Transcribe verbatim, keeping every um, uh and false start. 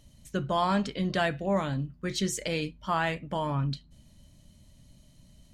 the bond in diboron, which is a pi bond.